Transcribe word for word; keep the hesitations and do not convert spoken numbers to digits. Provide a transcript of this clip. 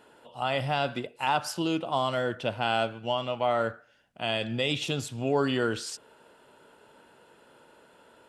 I have the absolute honor to have one of our uh, nation's warriors